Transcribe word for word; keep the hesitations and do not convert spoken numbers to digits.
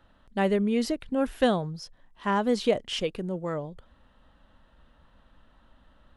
Neither music nor films have as yet shaken the world.